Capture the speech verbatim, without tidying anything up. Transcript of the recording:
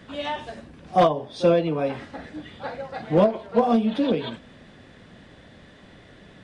Yes. Oh, so anyway, what what are you doing?